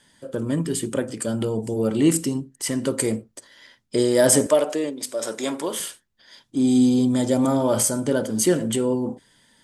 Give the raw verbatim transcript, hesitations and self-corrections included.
Actualmente estoy practicando powerlifting. Siento que eh, hace parte de mis pasatiempos y me ha llamado bastante la atención. Yo